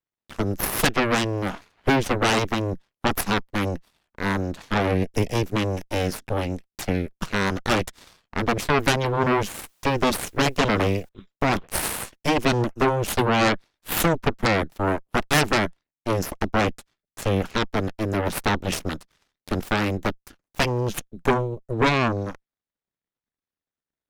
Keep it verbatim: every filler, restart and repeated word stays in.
considering who's arriving, what's happening, and how the evening is going to pan out. And I'm sure venue owners do this regularly, but even those who are so prepared for whatever is about to happen in their establishment can find that things go wrong